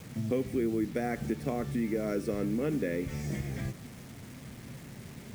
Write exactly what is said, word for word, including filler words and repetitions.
Hopefully we'll be back to talk to you guys on Monday.